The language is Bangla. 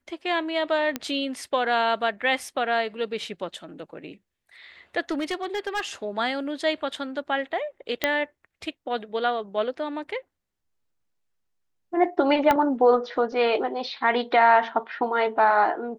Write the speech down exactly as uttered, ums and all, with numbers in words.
থেকে আমি আবার জিন্স পরা বা ড্রেস পরা এগুলো বেশি পছন্দ করি। তা তুমি যে বললে তোমার সময় অনুযায়ী পছন্দ পাল্টায়, এটা ঠিক পদ- বলা বলো তো আমাকে। মানে তুমি যেমন বলছো যে মানে শাড়িটা সব সময় বা